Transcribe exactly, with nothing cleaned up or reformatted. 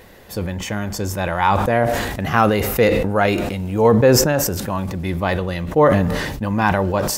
of insurances that are out there, and how they fit right in your business is going to be vitally important no matter what